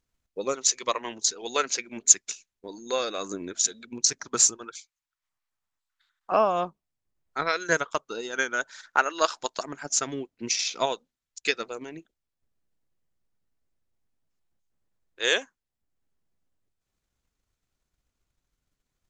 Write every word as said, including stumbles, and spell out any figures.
والله نفسي اجيب عربيه موتس... والله نفسي اجيب موتوسيكل. والله العظيم نفسي اجيب موتوسيكل بس مالش. اه. على الاقل انا قد يعني انا على الاقل اخبط اعمل حادثه اموت مش اقعد كده، فاهماني؟ ايه.